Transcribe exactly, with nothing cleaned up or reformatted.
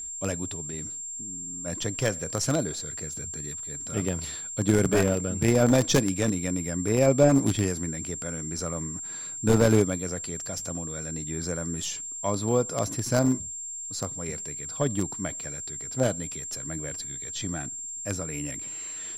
a legutóbbi meccsen kezdett. Azt hiszem először kezdett egyébként. A, igen. A Győrben. bé el-ben. bé el meccsen, igen, igen, igen, bé el-ben, úgyhogy ez mindenképpen önbizalom növelő, meg ez a két Kastamonu elleni győzelem is az volt. Azt hiszem, a szakmai értékét hagyjuk, meg kellett őket verni, kétszer megvertük őket simán. Ez a lényeg.